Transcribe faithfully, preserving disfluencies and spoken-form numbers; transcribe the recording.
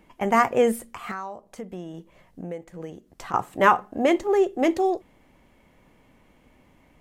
And that is how to be mentally tough. Now, mentally, mental,